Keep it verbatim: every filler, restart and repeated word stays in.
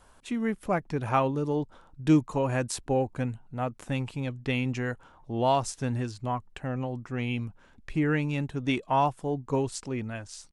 She reflected how little Duco had spoken, not thinking of danger, lost in his nocturnal dream, peering into the awful ghostliness.